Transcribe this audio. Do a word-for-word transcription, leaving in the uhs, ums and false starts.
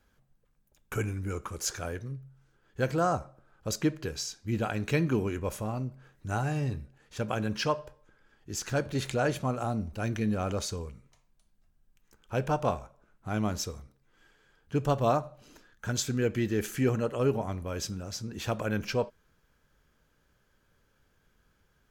Können wir kurz skypen? Ja klar. Was gibt es? Wieder ein Känguru überfahren? Nein, ich habe einen Job. Ich skype dich gleich mal an, dein genialer Sohn. Hi Papa. Hi mein Sohn. Du Papa, kannst du mir bitte vierhundert Euro anweisen lassen? Ich habe einen Job.